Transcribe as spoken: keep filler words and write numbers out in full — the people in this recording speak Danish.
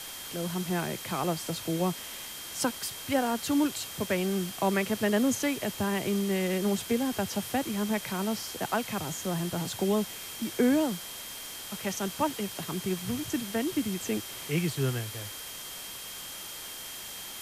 glad ham her, Carlos, der scorer. Så bliver der tumult på banen, og man kan blandt andet se, at der er en, øh, nogle spillere, der tager fat i ham her, Carlos Alcaraz, hedder han, der har scoret, i øret, og kaster en bold efter ham. Det er jo fuldstændig vanvittige ting. Ikke i Sydamerika.